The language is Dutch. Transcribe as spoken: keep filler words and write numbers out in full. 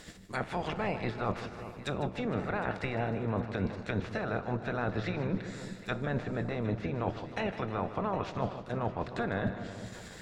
Maar volgens mij is dat de ultieme vraag die je aan iemand kunt, kunt stellen om te laten zien dat mensen met dementie nog eigenlijk wel van alles nog en nog wat kunnen.